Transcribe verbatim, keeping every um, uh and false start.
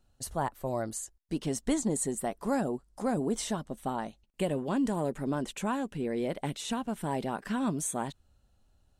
platforms. Because businesses that grow, grow with Shopify. Get a one dollar per month trial period at shopify.com slash